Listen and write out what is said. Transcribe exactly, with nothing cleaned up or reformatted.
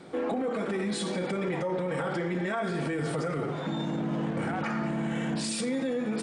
Como eu cantei isso tentando imitar o Tony Haddon milhares de vezes, fazendo...